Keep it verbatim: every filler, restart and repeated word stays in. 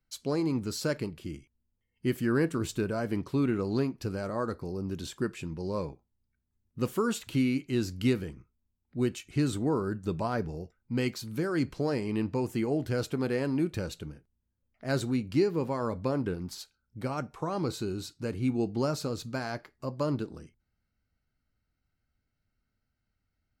Explaining the second key. If you're interested, I've included a link to that article in the description below. The first key is giving, which His Word, the Bible, makes very plain in both the Old Testament and New Testament. As we give of our abundance, God promises that He will bless us back abundantly.